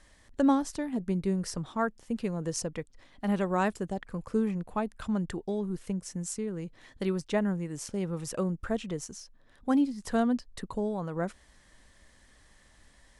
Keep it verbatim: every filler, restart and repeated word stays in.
The master had been doing some hard thinking on this subject, and had arrived at that conclusion quite common to all who think sincerely, that he was generally the slave of his own prejudices, when he determined to call on the Rev.